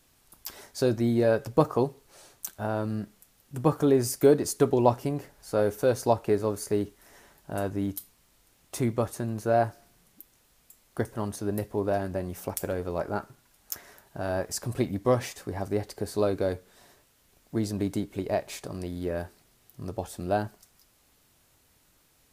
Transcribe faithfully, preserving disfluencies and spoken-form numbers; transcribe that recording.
So the uh, the buckle, um, the buckle is good. It's double locking. So first lock is obviously uh, the two buttons there, gripping onto the nipple there, and then you flap it over like that. Uh, it's completely brushed. We have the Eticus logo reasonably deeply etched on the uh, on the bottom there.